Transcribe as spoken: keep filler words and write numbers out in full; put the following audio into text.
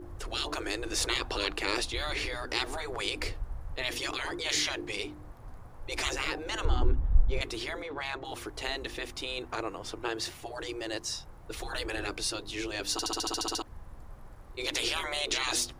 Welcome into the Snap Podcast. You're here every week, and if you aren't, you should be, because at minimum, you get to hear me ramble for ten to fifteen, I don't know, sometimes forty minutes. The forty minute episodes usually have some. You get to hear me just